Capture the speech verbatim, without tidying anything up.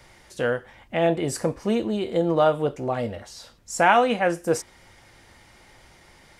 and is completely in love with Linus. Sally has decided